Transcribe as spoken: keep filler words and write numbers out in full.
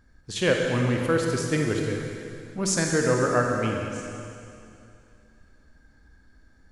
The ship, when we first distinguished it, was centered over Archimedes.